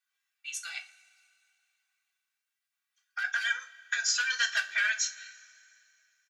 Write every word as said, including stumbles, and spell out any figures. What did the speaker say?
Please go ahead. I'm concerned that the parents